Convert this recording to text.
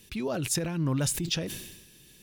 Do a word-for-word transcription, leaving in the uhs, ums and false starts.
più alzeranno l'asticella